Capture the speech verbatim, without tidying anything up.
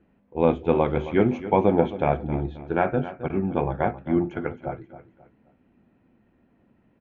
Les delegacions poden estar administrades per un delegat i un secretari.